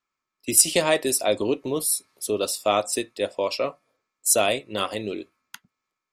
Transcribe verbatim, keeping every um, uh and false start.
Die Sicherheit des Algorithmus, so das Fazit der Forscher, sei nahe Null.